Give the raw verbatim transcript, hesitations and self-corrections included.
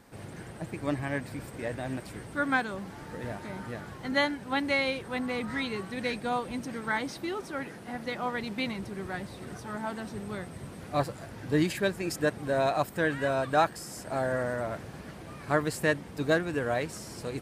I think one hundred fifty. I, I'm not sure. Per meadow. Yeah. Okay. Yeah. And then when they when they breed it, do they go into the rice fields, or have they already been into the rice fields, or how does it work? Uh, so the usual thing is that the, after the ducks are harvested together with the rice, so it